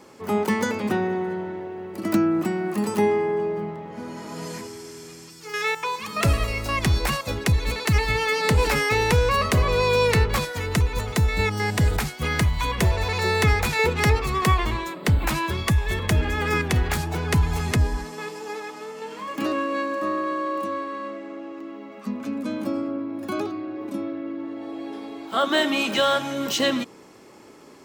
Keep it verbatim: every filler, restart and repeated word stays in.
همه میگن که